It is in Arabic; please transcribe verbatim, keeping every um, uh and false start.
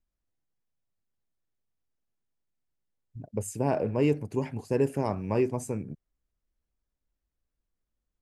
بس بقى ميه مطروح مختلفه عن ميه مثلا.